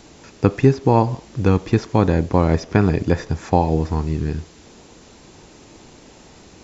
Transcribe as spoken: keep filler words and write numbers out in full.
The P S four, the P S four that I bought, I spent like less than four hours on it, man.